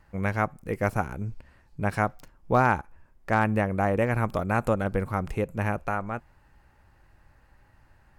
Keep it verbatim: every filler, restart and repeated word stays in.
นะครับเอกสารนะครับว่าการอย่างใดได้กระทำต่อหน้าตนอันเป็นความเท็จนะฮะตามมา